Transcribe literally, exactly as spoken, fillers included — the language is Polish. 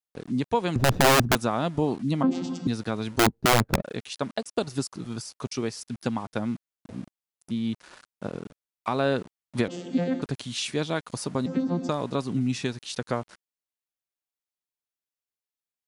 Nie powiem, że się nie zgadzałem, bo nie ma nie zgadzać, bo jakiś tam ekspert wyskoczyłeś z tym tematem, i, ale wiesz, jako taki świeżak, osoba nie wiedząca, od razu u mnie się jakaś taka